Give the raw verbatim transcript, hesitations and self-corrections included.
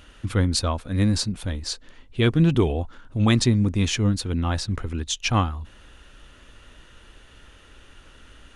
for himself an innocent face, he opened a door and went in with the assurance of a nice and privileged child.